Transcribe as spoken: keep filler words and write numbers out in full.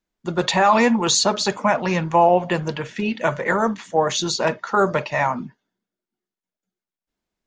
The battalion was subsequently involved in the defeat of Arab forces at Kirbekan.